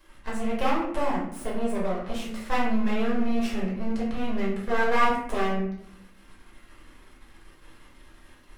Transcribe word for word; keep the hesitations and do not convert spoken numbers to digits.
As regard dance, Elizabeth, I should find in my own nation entertainment for a lifetime.